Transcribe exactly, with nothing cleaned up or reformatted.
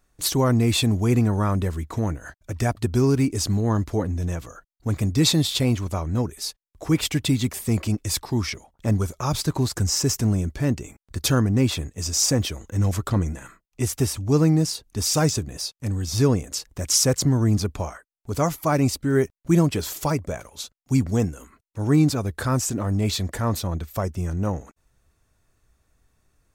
To our nation waiting around every corner, adaptability is more important than ever. When conditions change without notice, quick strategic thinking is crucial. And with obstacles consistently impending, determination is essential in overcoming them. It's this willingness, decisiveness, and resilience that sets Marines apart. With our fighting spirit, we don't just fight battles, we win them. Marines are the constant our nation counts on to fight the unknown.